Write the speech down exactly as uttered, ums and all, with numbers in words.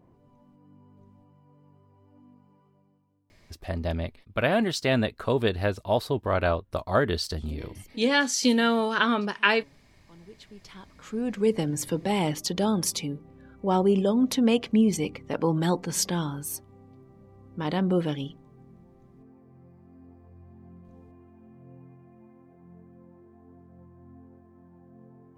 This pandemic. But I understand that COVID has also brought out the artist in you. Yes, you know, um, I... on which we tap crude rhythms for bears to dance to, while we long to make music that will melt the stars. Madame Bovary.